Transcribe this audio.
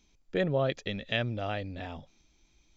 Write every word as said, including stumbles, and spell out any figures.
bin white in M nine now.